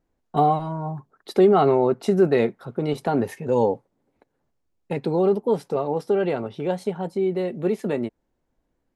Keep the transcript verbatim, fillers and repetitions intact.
ああ、ちょっと今、あの、地図で確認したんですけど、えっと、ゴールドコーストはオーストラリアの東端で、ブリスベンに